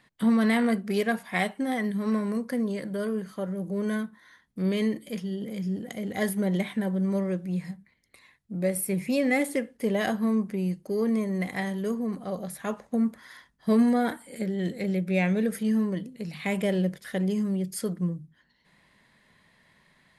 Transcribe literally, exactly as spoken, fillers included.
هما نعمة كبيرة في حياتنا ان هما ممكن يقدروا يخرجونا من ال ال الأزمة اللي احنا بنمر بيها. بس في ناس ابتلاءهم بيكون ان اهلهم او اصحابهم هما ال- اللي بيعملوا فيهم ال- الحاجة اللي بتخليهم يتصدموا.